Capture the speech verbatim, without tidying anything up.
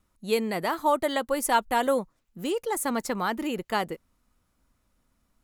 என்னதான் ஹோட்டல்ல போய் சாப்பிட்டாலும் வீட்ல சமைச்ச மாதிரி இருக்காது.